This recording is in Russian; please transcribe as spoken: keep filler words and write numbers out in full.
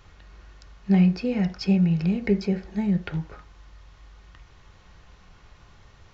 найди артемий лебедев на ютуб